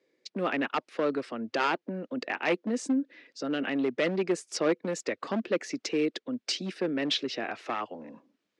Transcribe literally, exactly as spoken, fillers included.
Nicht nur eine Abfolge von Daten und Ereignissen, sondern ein lebendiges Zeugnis der Komplexität und Tiefe menschlicher Erfahrungen.